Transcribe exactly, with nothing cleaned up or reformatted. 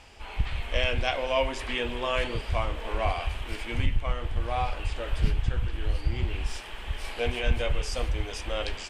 And that will always be in line with parampara. If you leave parampara and start to interpret your own meanings, then you end up with something that's not exact.